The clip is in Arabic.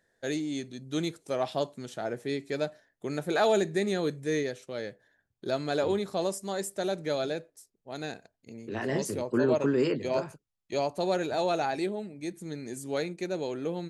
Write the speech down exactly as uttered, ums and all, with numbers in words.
فريق ادوني اقتراحات مش عارف ايه كده. كنا في الاول الدنيا ودية شوية، لما مم. لقوني خلاص ناقص ثلاث جولات وانا يعني لا خلاص لازم كله يعتبر كله يقلب يعت- بقى. يعتبر الاول عليهم، جيت من اسبوعين كده بقول لهم